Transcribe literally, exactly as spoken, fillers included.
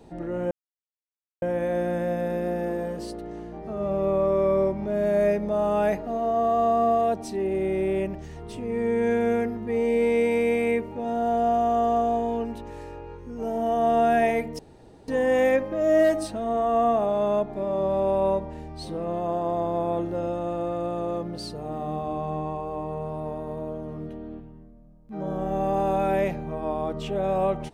breast. Oh, may my heart in tune be found, like David's harp of solemn sound. My heart shall